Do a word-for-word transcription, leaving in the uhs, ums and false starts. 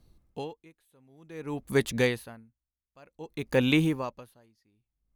ਉਹ ਇੱਕ ਸਮੂਹ ਦੇ ਰੂਪ ਵਿੱਚ ਗਏ ਸਨ, ਪਰ ਉਹ ਇਕੱਲੀ ਹੀ ਵਾਪਸ ਆਈ ਸੀ।